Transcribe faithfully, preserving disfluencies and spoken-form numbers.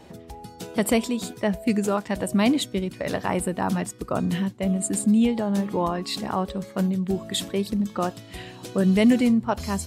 tatsächlich dafür gesorgt hat, dass meine spirituelle Reise damals begonnen hat. Denn es ist Neale Donald Walsch, der Autor von dem Buch Gespräche mit Gott. Und wenn du den Podcast